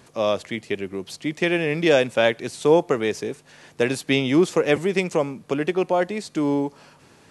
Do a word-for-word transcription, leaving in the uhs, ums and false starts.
uh, street theater groups. Street theater in India, in fact, is so pervasive that it's being used for everything from political parties to